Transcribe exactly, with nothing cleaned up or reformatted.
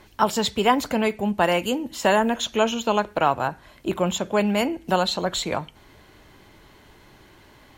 Els aspirants que no hi compareguin seran exclosos de la prova i, conseqüentment, de la selecció.